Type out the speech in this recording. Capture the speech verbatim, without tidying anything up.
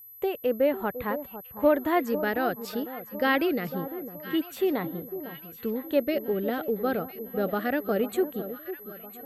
ମତେ ଏବେ ହଠାତ୍ ଖୋର୍ଦ୍ଧା ଯିବାର ଅଛି, ଗାଡ଼ି ନାହିଁ, କିଛି ନାହିଁ, ତୁ କେବେ ଓଲା ଉବର ବ୍ୟବହାର କରିଛୁ କି?